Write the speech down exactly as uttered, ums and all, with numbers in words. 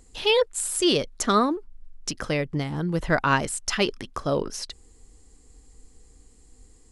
"Can't see it, Tom," declared Nan, with her eyes tightly closed.